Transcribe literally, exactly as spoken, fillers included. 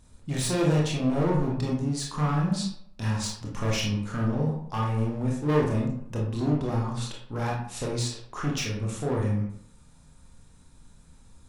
You say that you know who did these crimes? Asked the Prussian colonel, eyeing with loathing the blue-bloused, rat-faced creature before him.